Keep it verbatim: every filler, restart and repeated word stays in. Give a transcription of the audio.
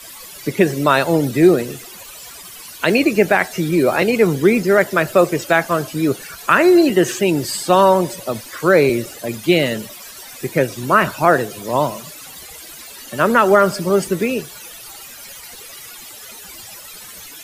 because of my own doing. I need to get back to you. I need to redirect my focus back onto you. I need to sing songs of praise again because my heart is wrong. And I'm not where I'm supposed to be.